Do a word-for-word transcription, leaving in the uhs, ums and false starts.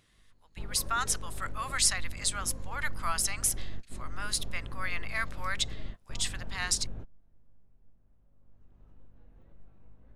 will be responsible for oversight of Israel's border crossings, foremost Ben Gurion Airport, which for the past